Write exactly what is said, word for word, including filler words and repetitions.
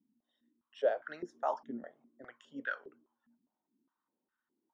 Japanese falconry in Akido.